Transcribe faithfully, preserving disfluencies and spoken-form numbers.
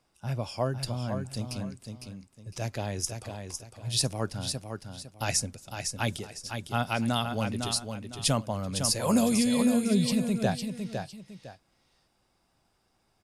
I have a hard time a hard thinking, time thinking that that guy is that guy is that guy. I just have a hard time. I just have a hard time. I sympathize. I, sympathize. I get it. I get it. I'm not one to just one to just jump on him and say, "Oh no, you, oh no, you can't think that." You can't think that.